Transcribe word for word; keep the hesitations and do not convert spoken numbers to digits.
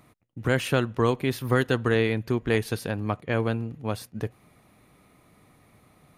Breschel broke his vertebrae in two places and McEwen was decapitated.